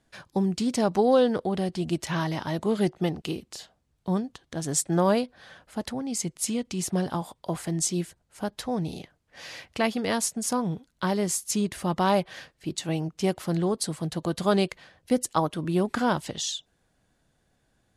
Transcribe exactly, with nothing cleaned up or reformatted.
um Dieter Bohlen oder digitale Algorithmen geht. Und, das ist neu, Fatoni seziert diesmal auch offensiv Fatoni. Gleich im ersten Song, Alles zieht vorbei, featuring Dirk von Lozo von Tokotronic, wird's autobiografisch.